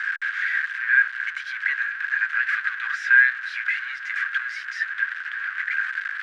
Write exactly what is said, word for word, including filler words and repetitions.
Le est équipé d'un appareil photo dorsal qui utilise des photosites de, de large.